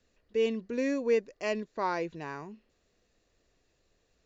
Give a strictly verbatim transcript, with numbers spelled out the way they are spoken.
Being blue with N five now.